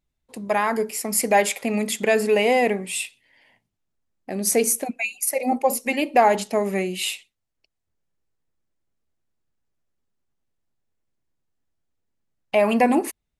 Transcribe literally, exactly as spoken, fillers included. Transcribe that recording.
Braga, que são cidades que têm muitos brasileiros. Eu não sei se também seria uma possibilidade, talvez. É, eu ainda não fui.